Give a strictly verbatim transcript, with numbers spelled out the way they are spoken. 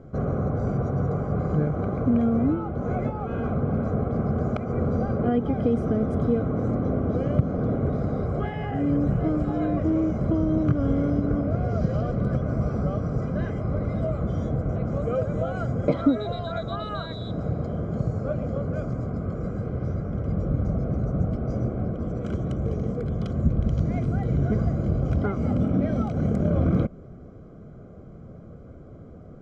Yeah. No. I like your case though, it's cute.